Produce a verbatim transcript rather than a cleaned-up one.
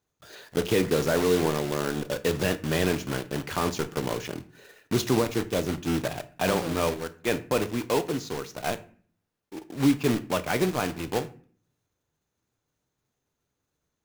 The kid goes, I really want to learn event management and concert promotion. Mister Wettrick doesn't do that. I don't know where, again, but if we open source that, we can, like I can find people.